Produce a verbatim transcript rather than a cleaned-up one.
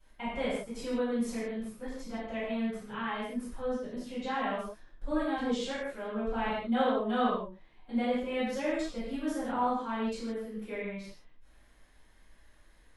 At this, the two women servants lifted up their hands and eyes, and supposed that Mister Giles, pulling out his shirt frill, replied, "No, no," and that if they observed that he was at all haughty to his inferiors,